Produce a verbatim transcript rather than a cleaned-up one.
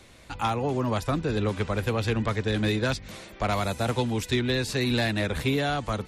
Algo, bueno, bastante de lo que parece va a ser un paquete de medidas para abaratar combustibles y la energía a partir